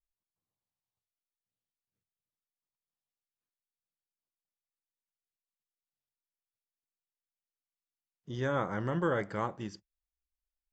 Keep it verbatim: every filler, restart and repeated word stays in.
Yeah, I remember I got these.